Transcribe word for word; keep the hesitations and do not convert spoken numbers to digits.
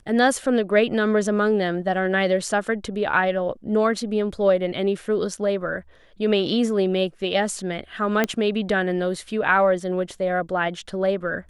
And thus from the great numbers among them that are neither suffered to be idle, nor to be employed in any fruitless labor, you may easily make the estimate how much may be done in those few hours in which they are obliged to labor.